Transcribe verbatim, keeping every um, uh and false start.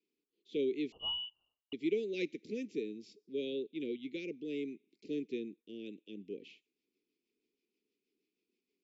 So if if you don't like the Clintons, well, you know, you got to blame Clinton on, on Bush.